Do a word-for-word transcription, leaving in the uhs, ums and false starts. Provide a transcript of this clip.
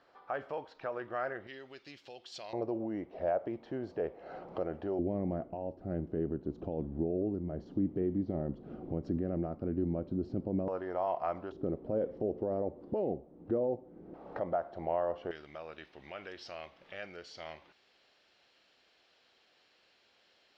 Hi folks, Kelly Griner here with the folk song of the week. Happy Tuesday. I'm going to do one of my all-time favorites. It's called Roll in My Sweet Baby's Arms. Once again, I'm not going to do much of the simple melody at all. I'm just going to play it full throttle. Boom, go. Come back tomorrow, I'll show you the melody for Monday's song and this song.